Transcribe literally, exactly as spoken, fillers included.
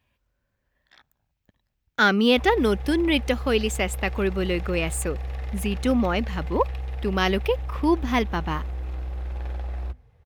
আমি এটা নতুন নৃত্য শৈলী চেষ্টা কৰিবলৈ গৈ আছোঁ যিটো মই ভাবো তোমালোকে খুব ভাল পাবা।